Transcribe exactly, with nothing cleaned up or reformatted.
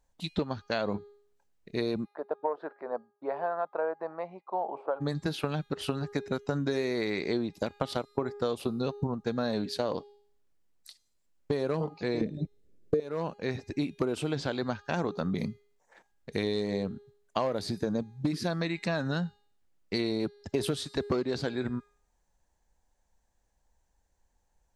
poquito más caro. Eh, ¿qué te puedo decir? Quienes viajan a través de México usualmente son las personas que tratan de evitar pasar por Estados Unidos por un tema de visado. Pero, Ok. eh, pero este, y por eso le sale más caro también. Eh, ahora, si tenés visa americana, eh, eso sí te podría salir